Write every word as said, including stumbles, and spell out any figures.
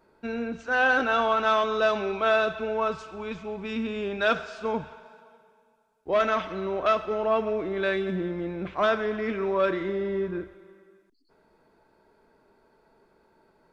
الإنسان ونعلم ما توسوس به نفسه ونحن أقرب إليه من حبل الوريد